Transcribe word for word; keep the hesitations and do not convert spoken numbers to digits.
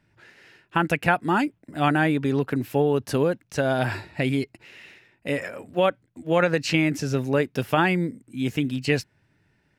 Hunter Cup, mate. I know you'll be looking forward to it. Uh, are you, uh, what what are the chances of Leap to Fame? You think he just